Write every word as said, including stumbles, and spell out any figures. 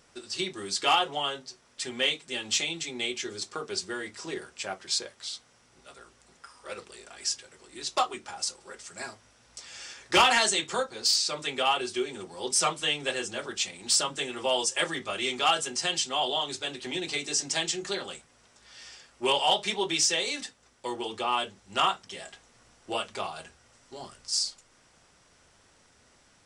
the Hebrews, God wanted to make the unchanging nature of his purpose very clear. Chapter six. Another incredibly eisegetical use, but we pass over it for now. God has a purpose, something God is doing in the world, something that has never changed, something that involves everybody, and God's intention all along has been to communicate this intention clearly. Will all people be saved, or will God not get what God wants?